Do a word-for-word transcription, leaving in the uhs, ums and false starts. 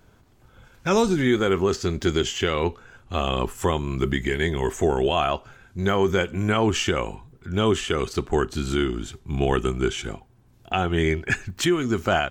Now, those of you that have listened to this show uh, from the beginning or for a while know that no show, no show supports zoos more than this show. I mean, chewing the fat